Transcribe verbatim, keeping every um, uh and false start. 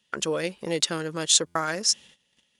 Joy in a tone of much surprise.